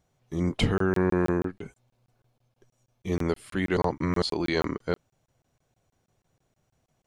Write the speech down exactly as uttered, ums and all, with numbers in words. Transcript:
Interred in the Freedom Mausoleum at